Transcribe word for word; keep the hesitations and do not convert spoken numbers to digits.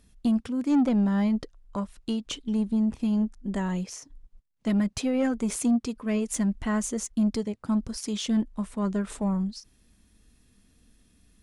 including the mind of each living thing, dies. The material disintegrates and passes into the composition of other forms.